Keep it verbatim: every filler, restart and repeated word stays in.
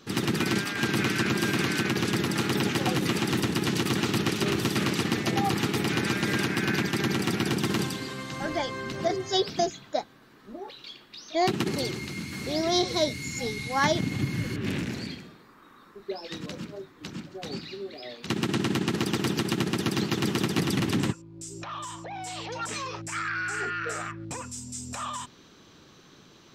Okay, let's take this step. Good C. Really hate C, right?